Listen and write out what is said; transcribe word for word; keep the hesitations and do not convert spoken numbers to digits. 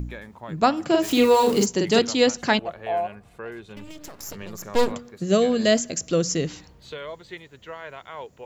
Bunker fuel is the dirtiest kind of ore, though less explosive. So obviously you need to dry that out, but